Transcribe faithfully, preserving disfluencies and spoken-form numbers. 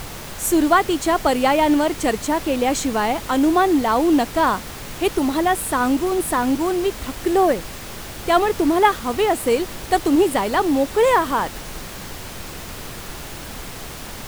सुरुवातीच्या पर्यायांवर चर्चा केल्याशिवाय अनुमान लावू नका हे तुम्हाला सांगून सांगून मी थकलोय. त्यामुळे तुम्हाला हवे असेल तर तुम्ही जायला मोकळे आहात.